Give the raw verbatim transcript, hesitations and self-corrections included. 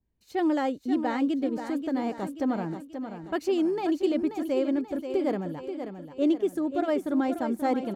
വർഷങ്ങളായി ഈ ബാങ്കിന്റെ വിശ്വസ്തനായ കസ്റ്റമറാണ്. പക്ഷെ ഇന്ന് എനിക്ക് ലഭിച്ച സേവനം തൃപ്തികരമല്ല. എനിക്ക് സൂപ്പർവൈസറുമായി സംസാരിക്കണം.